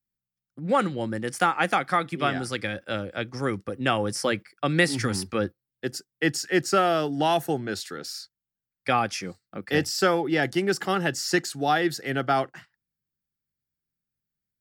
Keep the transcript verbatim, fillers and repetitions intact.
one woman. It's not. I thought concubine yeah. was like a, a a group, but no, it's like a mistress. Mm-hmm. But it's it's it's a lawful mistress. Got you. Okay. It's so yeah. Genghis Khan had six wives and about